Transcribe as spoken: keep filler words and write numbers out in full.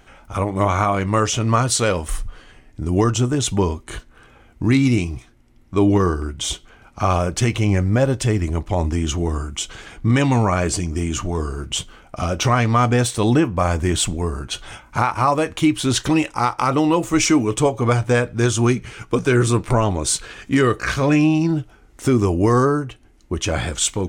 I don't know how immersing myself in the words of this book, reading the words, uh, taking and meditating upon these words, memorizing these words, uh, trying my best to live by these words. How, how that keeps us clean, I, I don't know for sure. We'll talk about that this week, but there's a promise. You're clean through the word which I have spoken.